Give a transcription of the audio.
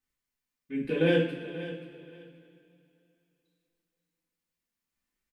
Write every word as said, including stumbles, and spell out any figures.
من ثلاثة.